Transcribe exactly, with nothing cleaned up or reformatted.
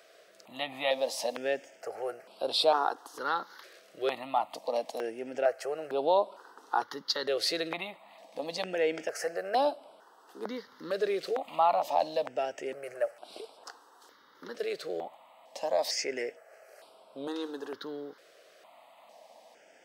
ለእግዚአብሔር ሰንበት ትሁን እርሻ አትዝራ ወይንም አትቆረጥ የምድራቸውንም ገቦ አትጨደው ሲል እንግዲህ በመጀመሪያ የሚጠቅስልና እንግዲህ ምድሪቱ ማረፍ አለባት የሚል ነው ምድሪቱ ተረፍ ሲል ምን የምድሪቱ